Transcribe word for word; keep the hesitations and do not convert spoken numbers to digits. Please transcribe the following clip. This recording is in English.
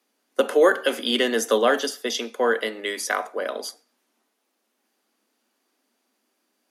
The Port of Eden is the largest fishing port in New South Wales.